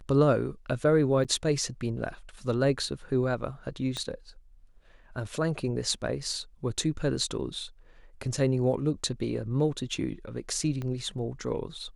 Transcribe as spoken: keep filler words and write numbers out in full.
Below, a very wide space had been left for the legs of whoever had used it, and flanking this space were two pedestals containing what looked to be a multitude of exceedingly small drawers.